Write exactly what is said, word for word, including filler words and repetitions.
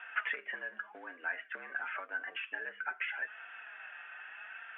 Die auftretenden hohen Leistungen erfordern ein schnelles Abschalten.